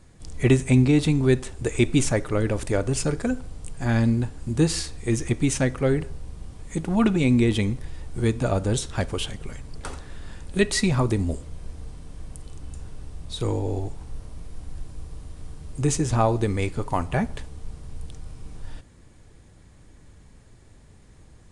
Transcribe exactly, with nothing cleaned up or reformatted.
It is engaging with the epicycloid of the other circle, and this is epicycloid. It would be engaging with the other's hypocycloid. Let's see how they move. So this is how they make a contact.